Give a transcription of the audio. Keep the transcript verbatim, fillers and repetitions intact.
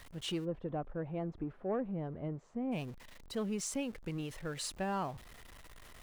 But she lifted up her hands before him and sang till he sank beneath her spell.